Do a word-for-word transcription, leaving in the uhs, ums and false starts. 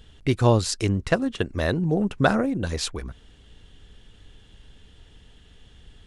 Because intelligent men won't marry nice women.